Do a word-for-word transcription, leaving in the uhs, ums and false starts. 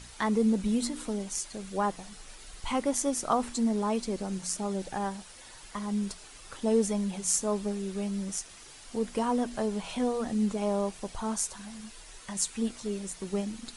and in the beautifullest of weather, Pegasus often alighted on the solid earth, and, closing his silvery wings, would gallop over hill and dale for pastime, as fleetly as the wind.